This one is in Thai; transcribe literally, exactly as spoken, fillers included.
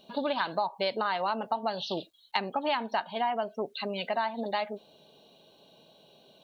ผู้บริหารบอกเดดไลน์ว่ามันต้องวันศุกร์แอมก็พยายามจัดให้ได้วันศุกร์ทำยังไงก็ได้ให้มันได้ทุก